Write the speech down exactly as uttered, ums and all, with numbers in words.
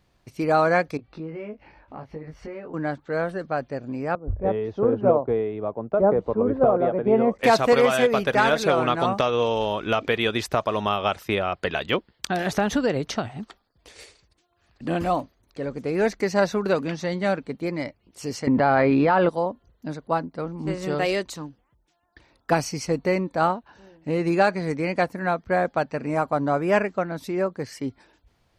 Decir ahora que quiere hacerse unas pruebas de paternidad. Pues qué Eso absurdo. Es lo que iba a contar, qué que por absurdo. Lo visto habría lo que pedido... Que esa prueba de paternidad, según ¿no? ha contado la periodista Paloma García Pelayo. Está en su derecho, ¿eh? No, no, que lo que te digo es que es absurdo que un señor que tiene sesenta y algo, no sé cuántos, muchos... sesenta y ocho. Casi setenta, eh, diga que se tiene que hacer una prueba de paternidad cuando había reconocido que sí.